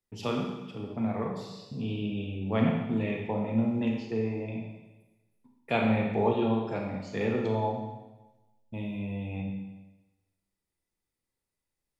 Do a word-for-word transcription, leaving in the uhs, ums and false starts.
solo, solo con arroz. Y bueno, le ponen un mix de carne de pollo, carne de cerdo, eh,